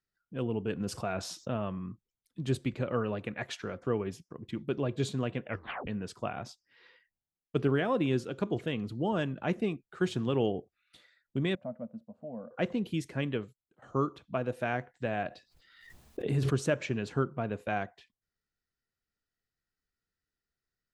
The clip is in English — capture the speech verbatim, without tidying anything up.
a little bit in this class, um, just because, or like an extra throwaways too, but like just in like an in this class. But the reality is a couple things. One, I think Christian Little, we may have talked about this before. I think he's kind of hurt by the fact that his perception is hurt by the fact